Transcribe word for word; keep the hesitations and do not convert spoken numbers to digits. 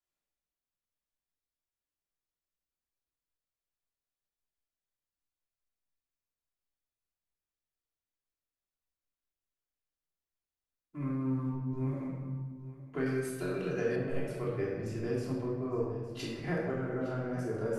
Mm, pues tal vez le daría a mi ex porque mi ciudad es un poco chica. Bueno, no, no, no es cierto.